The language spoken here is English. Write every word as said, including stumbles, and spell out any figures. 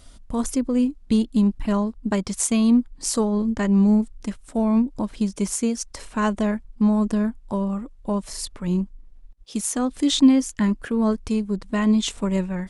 possibly be impelled by the same soul that moved the form of his deceased father, mother, or offspring. His selfishness and cruelty would vanish forever,